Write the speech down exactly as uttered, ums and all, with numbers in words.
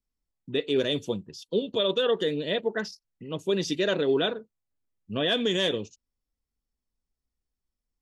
de Ibrahim Fuentes. Un pelotero que en épocas no fue ni siquiera regular. No hay mineros.